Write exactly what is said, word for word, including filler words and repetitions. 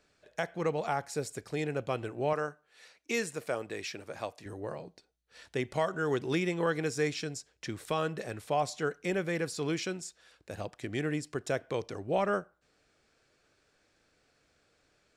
Equitable access to clean and abundant water is the foundation of a healthier world. They partner with leading organizations to fund and foster innovative solutions that help communities protect both their water